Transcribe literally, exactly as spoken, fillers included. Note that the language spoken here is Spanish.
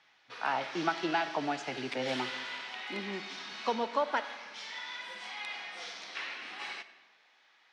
a imaginar cómo es el lipedema. Uh-huh. Como copa